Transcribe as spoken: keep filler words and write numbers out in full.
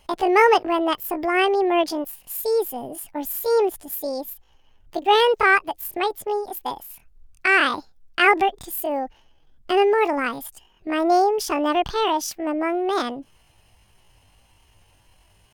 At the moment when that sublime emergence ceases, or seems to cease, the grand thought that smites me is this: I, Albert Tissou, am immortalized. My name shall never perish from among men.